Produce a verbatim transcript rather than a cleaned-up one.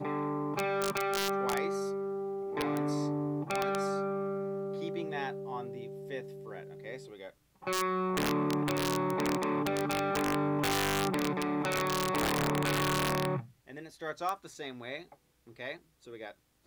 twice, once, once, keeping that on the fifth fret. Okay, so we got. And then it starts off the same way. Okay, so we got